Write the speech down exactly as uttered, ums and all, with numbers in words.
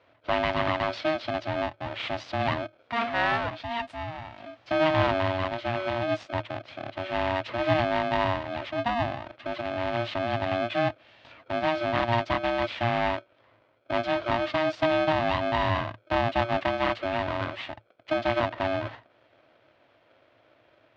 欢迎来到学学节目，我是苏阳。大家好，我是叶子。今天呢，有一个很有意思的主题，就是城市里面的野生动物，城市里面有生命的认知。我们邀请到的嘉宾呢是南京衡山森林动物园的动物救护专家陈瑞龙老师。陈教授可以吗？